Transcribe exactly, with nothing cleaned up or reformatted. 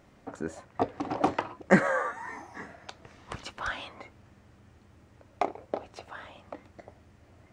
What's this? What'd you find? What'd you find?